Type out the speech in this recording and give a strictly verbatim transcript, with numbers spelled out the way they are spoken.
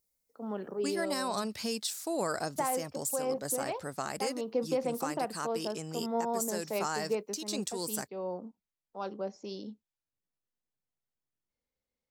como el ruido. We are now on page four of the sample syllabus I provided. You can find a copy in the como, episode no sé, five teaching tools section. O algo así.